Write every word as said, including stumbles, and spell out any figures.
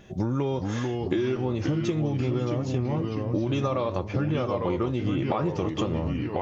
물론, 물론 일본이 선진국이긴 하지만 우리나라가 다 편리하다 뭐 이런 얘기 많이 들었잖아.